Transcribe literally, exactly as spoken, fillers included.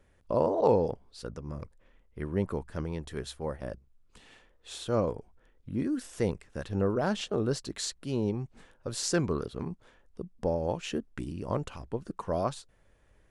"Oh," said the monk, a wrinkle coming into his forehead. "So you think that in a rationalistic scheme of symbolism, the ball should be on top of the cross?"